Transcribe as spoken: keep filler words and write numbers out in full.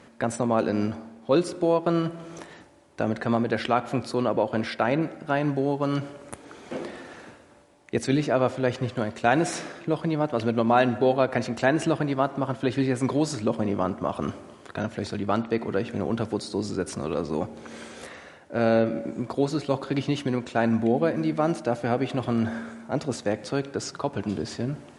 ganz normal in Holz bohren. Damit kann man mit der Schlagfunktion aber auch in Stein reinbohren. Jetzt will ich aber vielleicht nicht nur ein kleines Loch in die Wand machen. Also mit normalen Bohrer kann ich ein kleines Loch in die Wand machen. Vielleicht will ich jetzt ein großes Loch in die Wand machen. Kann vielleicht so die Wand weg oder ich will eine Unterwurzdose setzen oder so. Ein großes Loch kriege ich nicht mit einem kleinen Bohrer in die Wand. Dafür habe ich noch ein anderes Werkzeug, das koppelt ein bisschen.